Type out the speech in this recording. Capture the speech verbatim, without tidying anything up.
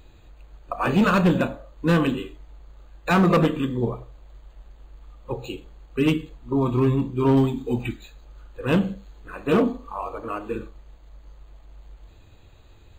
طب عايزين نعدل ده، نعمل ايه؟ اعمل دبل كليك جوه. اوكي بقيت جوه دروينج دروينج اوبجكت. تمام؟ نعدله؟ اه ده نعدله.